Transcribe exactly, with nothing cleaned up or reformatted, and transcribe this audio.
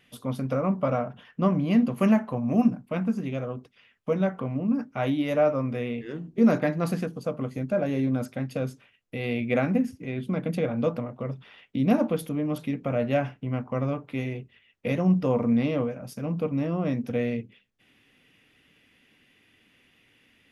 concentraron para, no miento, fue en la comuna, fue antes de llegar a la U T E, fue en la comuna, ahí era donde, Bien. hay una cancha, no sé si has pasado por la Occidental, ahí hay unas canchas eh, grandes, eh, es una cancha grandota, me acuerdo, y nada, pues tuvimos que ir para allá, y me acuerdo que era un torneo, verás, era un torneo entre